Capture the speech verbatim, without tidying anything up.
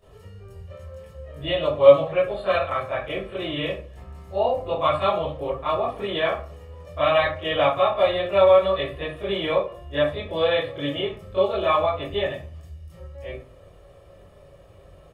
Bien, lo podemos reposar hasta que enfríe o lo pasamos por agua fría para que la papa y el rábano esté frío y así poder exprimir todo el agua que tiene.